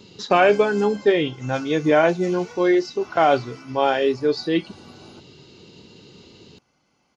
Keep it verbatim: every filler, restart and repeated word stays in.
saiba, não tem. Na minha viagem não foi esse o caso, mas eu sei que